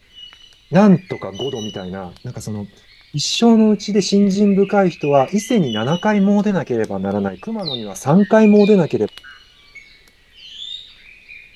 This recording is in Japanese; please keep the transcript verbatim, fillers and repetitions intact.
なんとかごどみたいな、なんかその、一生のうちで信心深い人は、伊勢にななかい詣でなければならない。熊野にはさんかい詣でなければ